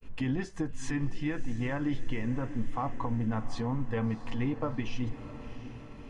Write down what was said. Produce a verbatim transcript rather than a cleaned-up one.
Gelistet sind hier die jährlich geänderten Farbkombinationen der mit Kleber beschichteten